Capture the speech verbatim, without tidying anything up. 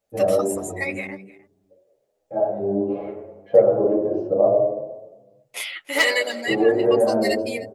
تتخصص حاجة يعني. يعني شغال مريض الصراحة. أنا لما يبقى عندي خمسة وتلاتين